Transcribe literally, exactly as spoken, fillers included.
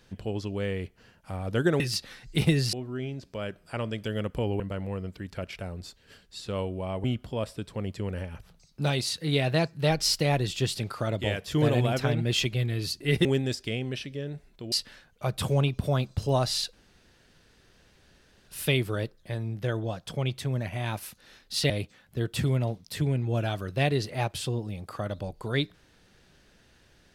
pulls away. Uh, they're going to is is Wolverines, but I don't think they're going to pull away by more than three touchdowns. So uh, we plus the twenty-two and a half. Nice. Yeah, that, that stat is just incredible. Yeah, two and eleven. Anytime Michigan is it, win this game, Michigan, the, a twenty point plus favorite, and they're what, twenty-two and a half. Say they're two and two and whatever. That is absolutely incredible. Great.